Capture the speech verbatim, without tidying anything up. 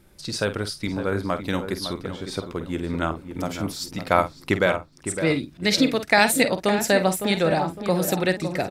z Cypress týmu tady s Martinou Kicu, takže se podílím na, na všem, co se týká kyber. Skvělý. Dnešní podcast je o tom, co je vlastně Dora, koho se bude týkat.